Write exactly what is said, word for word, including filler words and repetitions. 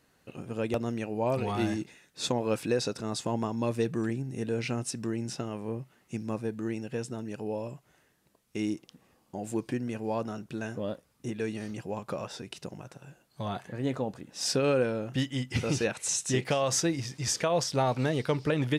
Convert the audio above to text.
regarde dans le miroir ouais. et son reflet se transforme en mauvais Breen. Et là, gentil Breen s'en va et mauvais Breen reste dans le miroir. Et on voit plus le miroir dans le plan. Ouais. Et là, il y a un miroir cassé qui tombe à terre. Ouais. Rien compris. Ça, là, Puis il, ça c'est artistique. Il est cassé, il, il se casse lentement. Il y a comme plein de vitres